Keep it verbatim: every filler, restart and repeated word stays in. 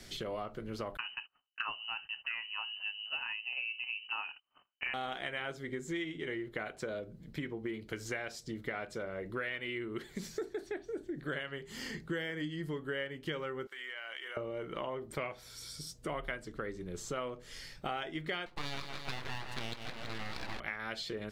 show up, and there's all Uh, and as we can see, you know, you've got uh, people being possessed. You've got uh, Granny, who Granny, Granny, evil Granny killer with the, uh, you know, all all kinds of craziness. So uh, you've got Ash and